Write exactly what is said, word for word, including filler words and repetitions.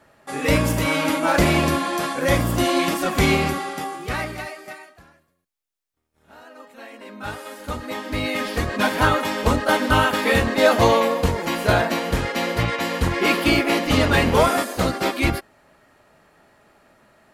Links die Marie, rechts die Sophie. Ja, ja, ja. Hallo kleine Maus, komm mit mir ein Stück nach Haus und dann machen wir Hose. Ich gebe dir mein Wort und du gibst